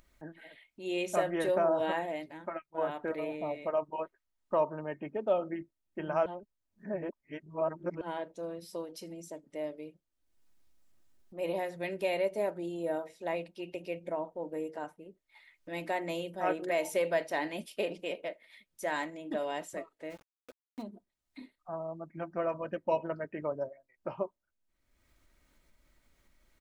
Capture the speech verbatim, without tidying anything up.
ये सब अभी जो ऐसा हुआ है ना, थोड़ा बहुत, बाप रे। हाँ थोड़ा बहुत प्रॉब्लमेटिक है, तो अभी फिलहाल हम इस बार तो। हाँ, तो सोच ही नहीं सकते अभी। मेरे हस्बैंड कह रहे थे अभी फ्लाइट की टिकट ड्रॉप हो गई काफी। मैं कहा नहीं भाई, अरे पैसे बचाने के लिए जान नहीं गवा सकते। हाँ, मतलब थोड़ा बहुत प्रॉब्लमेटिक हो जाएगा नहीं तो।